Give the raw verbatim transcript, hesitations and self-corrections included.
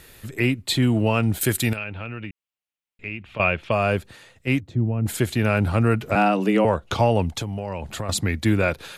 eight two one, five nine zero zero, eight five five, eight two one, five nine zero zero. Uh, Lior, call him tomorrow. Trust me, do that.